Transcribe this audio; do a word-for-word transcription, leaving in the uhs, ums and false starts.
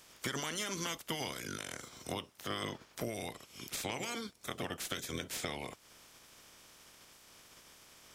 перманентно актуальная. Вот э, по словам, которые, кстати, написала